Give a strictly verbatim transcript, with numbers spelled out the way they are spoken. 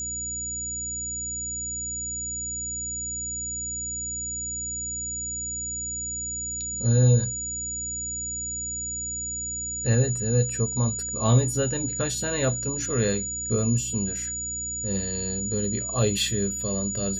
Ee, evet evet, çok mantıklı. Ahmet zaten birkaç tane yaptırmış oraya, görmüşsündür. Ee, böyle bir ay ışığı falan tarzı